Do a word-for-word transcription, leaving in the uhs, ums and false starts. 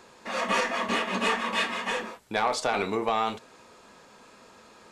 Now it's time to move on